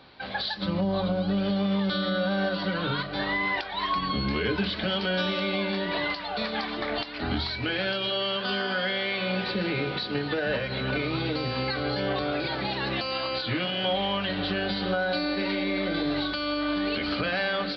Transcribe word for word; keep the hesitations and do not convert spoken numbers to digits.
Storm on the horizon, weather's coming in. The smell of the rain takes me back again to a morning just like this. The clouds